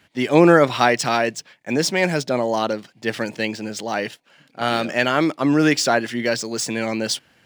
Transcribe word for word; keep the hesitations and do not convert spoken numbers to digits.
the owner of High Tides, and this man has done a lot of different things in his life. Um, yeah. And I'm I'm really excited for you guys to listen in on this.